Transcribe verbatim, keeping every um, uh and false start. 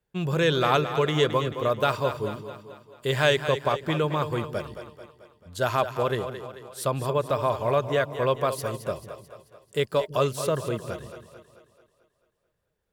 ଆରମ୍ଭରେ ଲାଲ୍ ପଡ଼ି ଏବଂ ପ୍ରଦାହ ହୋଇ ଏହା ଏକ ପାପିଲୋମା ହୋଇପାରେ, ଯାହା ପରେ ସମ୍ଭବତଃ ହଳଦିଆ ଖୋଳପା ସହିତ ଏକ ଅଲ୍‌ସର୍ ହୋଇପାରେ ।